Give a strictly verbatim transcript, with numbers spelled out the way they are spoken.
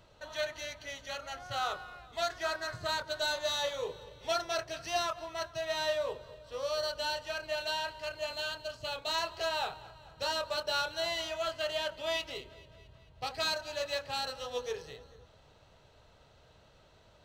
जरगे की जनरल साहब मर जनरल साहब तदाव्यायो मर मरकजी हुकूमत तव्यायो सोर दा जर्न ऐलान करने ऐलान दर संभाल का दा बदामने ये वजरिया दुई दी पकार दुले दे कार जो वो गिरजे